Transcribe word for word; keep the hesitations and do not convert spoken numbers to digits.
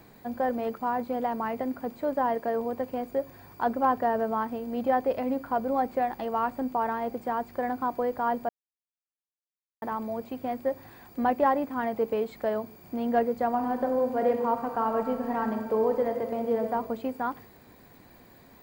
शंकर मेघवार जंहिं लाइ माइटनि ख़दशो ज़ाहिर कयो हो त खेसि अगवा कयो वियो आहे। मीडिया ते अहिड़ियूं ख़बरूं अचण ऐं वारसनि पारां एहतजाज करण खां पोइ काल पारां मोची खेसि मटियारी थाणे ते पेश कयो। नींगर जो चवण हो त हू वॾे भाउ खां कावड़ जे घरां निकितो हो जॾहिं त पंहिंजी रज़ा ख़ुशी सां